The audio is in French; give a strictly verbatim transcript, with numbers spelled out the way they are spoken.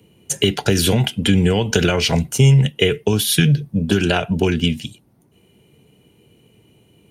est présente du nord de l'Argentine et au sud de la Bolivie.